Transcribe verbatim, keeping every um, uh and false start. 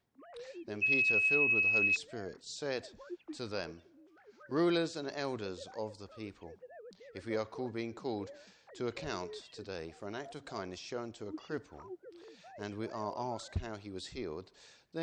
Then Peter, filled with the Holy Spirit, said to them, "Rulers and elders of the people, if we are called, being called to account today for an act of kindness shown to a cripple, and we are asked how he was healed, then